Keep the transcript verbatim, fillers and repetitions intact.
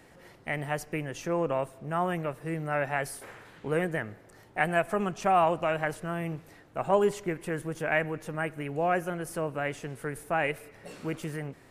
and hast been assured of, knowing of whom thou hast learned them, and that from a child thou hast known the Holy Scriptures, which are able to make thee wise unto salvation through faith, which is in